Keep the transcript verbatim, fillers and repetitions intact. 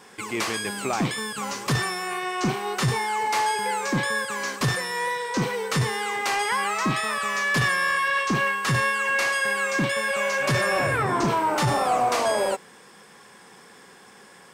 Giving the flight.